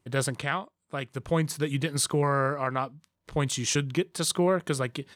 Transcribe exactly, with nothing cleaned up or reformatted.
it doesn't count. Like the points that you didn't score are not points you should get to score because like